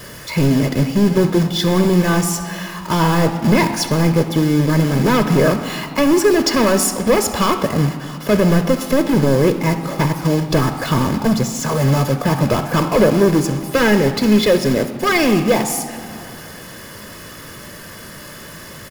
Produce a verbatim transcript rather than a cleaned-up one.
entertainment, and he will be joining us uh, next when I get through running my mouth here, and he's going to tell us what's popping for the month of February at Crackle dot com. I'm just so in love with Crackle dot com. Oh, their movies are fun, their T V shows, and they're free. Yes.